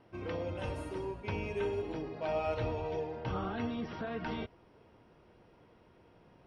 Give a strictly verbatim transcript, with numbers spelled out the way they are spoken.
सुबीर उपारो आणि सजी